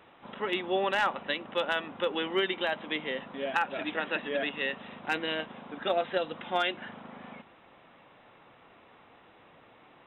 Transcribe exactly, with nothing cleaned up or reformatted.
pretty worn out, I think, but um, but we're really glad to be here. Yeah, absolutely fantastic yeah. to be here, and uh, we've got ourselves a pint.